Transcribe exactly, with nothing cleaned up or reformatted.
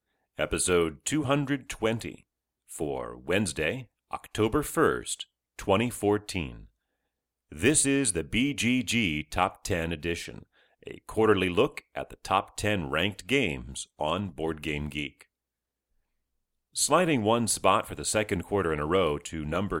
episode two hundred twenty, for Wednesday, October first, twenty fourteen. This is the B G G Top ten edition, a quarterly look at the top ten ranked games on Board Game Geek. Sliding one spot for the second quarter in a row to number